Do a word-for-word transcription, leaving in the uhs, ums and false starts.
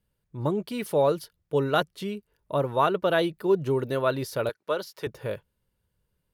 Monkey falls Pollachi और वालपराई को जोड़ने वाली सड़क पर स्थित है।